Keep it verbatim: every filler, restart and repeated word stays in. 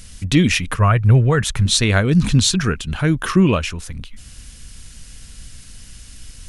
"Do," she cried. "No words can say how inconsiderate and how cruel I shall think you."